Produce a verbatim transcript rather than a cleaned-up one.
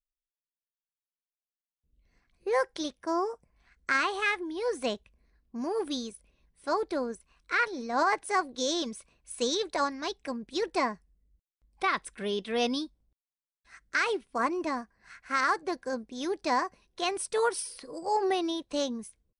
Look, Liko, I have music, movies, photos and lots of games saved on my computer. That's great, Rennie. I wonder how the computer can store so many things.